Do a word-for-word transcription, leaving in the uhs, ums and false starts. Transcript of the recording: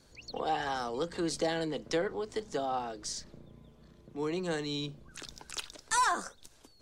Wow, look who's down in the dirt with the dogs. Morning, honey. Ugh!